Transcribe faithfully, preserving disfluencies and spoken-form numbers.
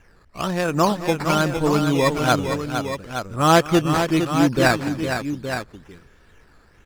I had an awful time pulling you up out of it, and I couldn't pick you back again.